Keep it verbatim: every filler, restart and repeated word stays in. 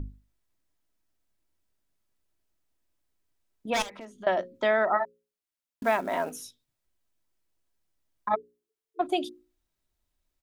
Yeah, because the there are Batmans. I don't think